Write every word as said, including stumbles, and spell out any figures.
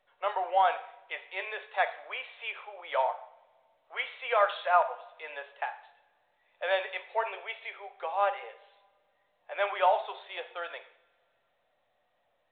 Number one is in this text, we see who we are. We see ourselves in this text. And then importantly, we see who God is. And then we also see a third thing.